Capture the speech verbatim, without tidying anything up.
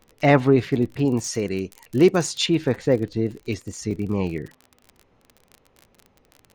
every Philippine city, Lipa's chief executive is the city mayor.